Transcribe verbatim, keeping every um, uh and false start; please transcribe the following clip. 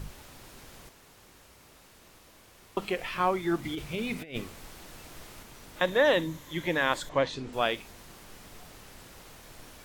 Look at how you're behaving. And then you can ask questions like,